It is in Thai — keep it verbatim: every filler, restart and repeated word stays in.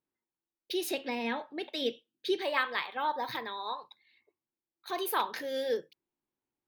พี่เช็คแล้วไม่ติดพี่พยายามหลายรอบแล้วค่ะน้องข้อที่สองคือ